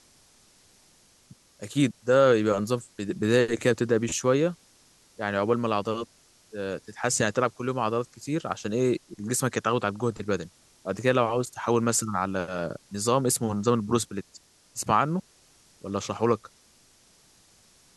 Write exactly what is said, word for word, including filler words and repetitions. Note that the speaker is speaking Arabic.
اكيد ده يبقى نظام بد- بدائي كده بتبدا بيه شويه، يعني عقبال ما العضلات آه، تتحسن، يعني تلعب كل يوم عضلات كتير عشان ايه جسمك يتعود على الجهد البدني. بعد كده لو عاوز تحول مثلا على نظام اسمه نظام البرو سبليت، تسمع عنه ولا اشرحه لك؟